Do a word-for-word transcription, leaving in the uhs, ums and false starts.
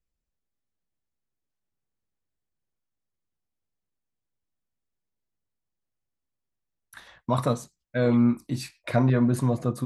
Mach das. Ähm, ich kann dir ein bisschen was dazu